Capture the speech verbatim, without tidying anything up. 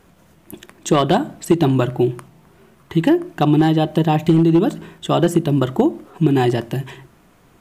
चौदह सितंबर को। ठीक है, कब मनाया जाता है राष्ट्रीय हिंदी दिवस? चौदह सितंबर को मनाया जाता है।